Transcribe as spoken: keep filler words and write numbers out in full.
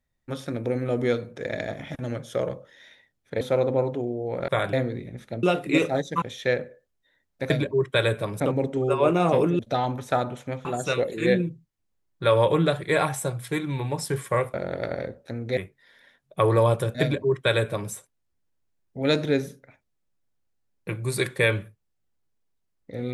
مثلا ابراهيم الابيض، آه، حين ميسره. فميسره ده برضو آه، فعلا. جامد يعني، فكان أقول لك في إيه عايشه في الشام. ده أكتب لي كان أول ثلاثة كان مثلا. لو برضو أنا كان هقول لك بتاع عمرو سعد واسماعيل في أحسن العشوائيات. فيلم لو هقول لك إيه أحسن فيلم مصري اتفرجت آه، كان جامد. عليه، أو لو هترتب لي أول ثلاثة مثلا. ولاد رزق. الجزء الكام؟